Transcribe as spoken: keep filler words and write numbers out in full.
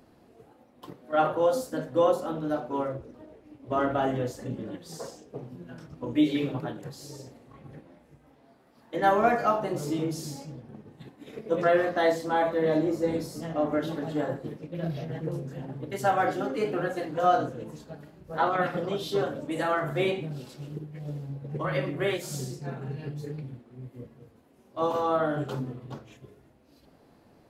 for a cause that goes onto the core of our values and beliefs of being maka-Diyos. And our world often seems to prioritize materialism over spirituality. It is our duty to rekindle our connection with our faith or embrace or